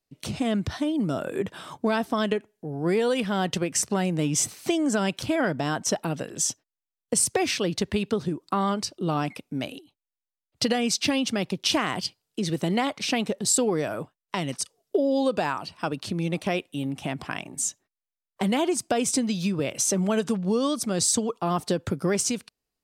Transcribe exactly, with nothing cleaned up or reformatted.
campaign mode where I find it really hard to explain these things I care about to others, especially to people who aren't like me. Today's Changemaker chat is with Anat Shenker-Osorio, and it's all about how we communicate in campaigns. Anat is based in the U S and one of the world's most sought-after progressive